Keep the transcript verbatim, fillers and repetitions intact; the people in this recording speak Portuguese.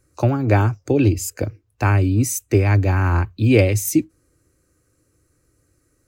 com H, Polesca. Thais, T H A I S,